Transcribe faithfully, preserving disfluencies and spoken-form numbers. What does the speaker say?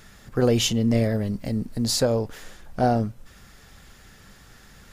relation in there, and and and so um,